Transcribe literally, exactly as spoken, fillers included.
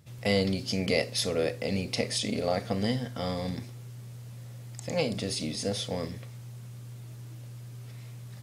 and you can get sort of any texture you like on there. Um, I think I just use this one.